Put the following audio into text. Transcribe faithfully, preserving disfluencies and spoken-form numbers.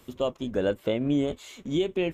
दोस्तों आपकी गलत फहमी है। ये